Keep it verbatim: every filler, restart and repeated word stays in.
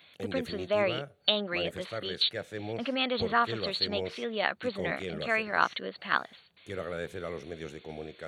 The prince was very angry at this speech and commanded his officers to make Celia a prisoner and carry her off to his palace.